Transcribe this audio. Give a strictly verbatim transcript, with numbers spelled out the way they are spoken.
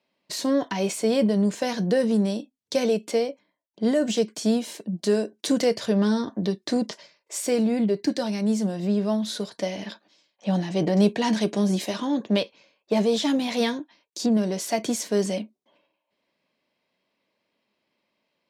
sont à essayer de nous faire deviner quel était l'objectif de tout être humain, de toute cellule, de tout organisme vivant sur Terre. Et on avait donné plein de réponses différentes, mais il n'y avait jamais rien qui ne le satisfaisait.